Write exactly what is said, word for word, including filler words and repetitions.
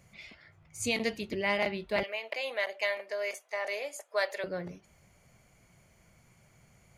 siendo titular habitualmente y marcando esta vez cuatro goles.